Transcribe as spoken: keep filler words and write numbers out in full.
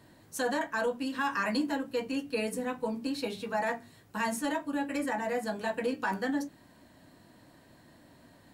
सदर आरोपी हा आर्णी तालुक्यातील केळझरा कोमटी शेतशिवारात भानसरापुराकडे जाणाऱ्या जंगलाकडील पांदन